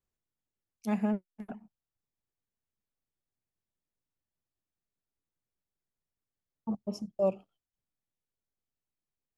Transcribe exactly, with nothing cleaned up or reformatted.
Ajá. Compositor.